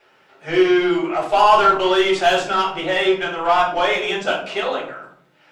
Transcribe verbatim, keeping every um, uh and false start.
who a father believes has not behaved in the right way, and he ends up killing her.